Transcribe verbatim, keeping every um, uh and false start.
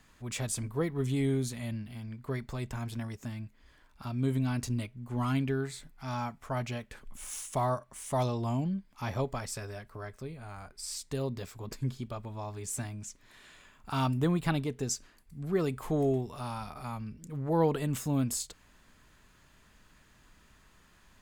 which had some great reviews and, and great play times and everything. Uh, moving on to Nick Grinder's uh, project Far Farlallone. I hope I said that correctly. Uh, still difficult to keep up with all these things. Um, then we kind of get this really cool uh, um, world-influenced